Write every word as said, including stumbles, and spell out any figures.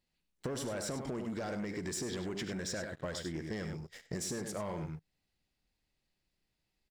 First of all, at some point, you got to make a decision what you're going to sacrifice for your family. And since um,